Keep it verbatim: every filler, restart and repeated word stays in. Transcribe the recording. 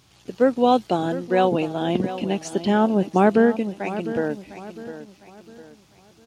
The Burgwaldbahn railway line connects the town with Marburg and Frankenberg.